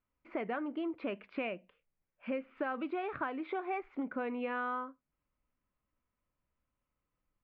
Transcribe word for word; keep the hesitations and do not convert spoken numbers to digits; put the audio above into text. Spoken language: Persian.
صدا میگیم چک چک. حسابی جای خالیشو حس میکنی یا؟